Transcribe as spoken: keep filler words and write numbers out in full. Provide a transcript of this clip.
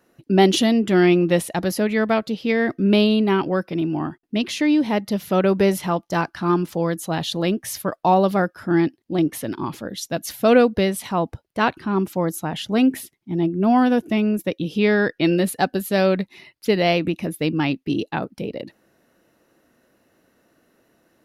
mentioned during this episode you're about to hear may not work anymore. Make sure you head to photobizhelp.com forward slash links for all of our current links and offers. That's photobizhelp.com forward slash links, and ignore the things that you hear in this episode today because they might be outdated.